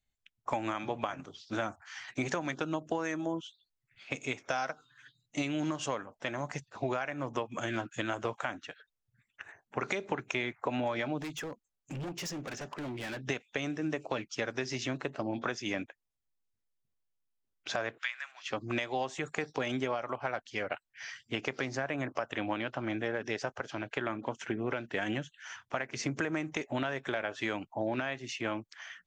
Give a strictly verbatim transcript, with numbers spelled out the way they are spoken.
con ambos bandos. O sea, en este momento no podemos estar en uno solo, tenemos que jugar en los dos, en la- en las dos canchas. ¿Por qué? Porque, como habíamos dicho, muchas empresas colombianas dependen de cualquier decisión que tome un presidente. O sea, dependen muchos negocios que pueden llevarlos a la quiebra. Y hay que pensar en el patrimonio también de, de esas personas que lo han construido durante años para que simplemente una declaración o una decisión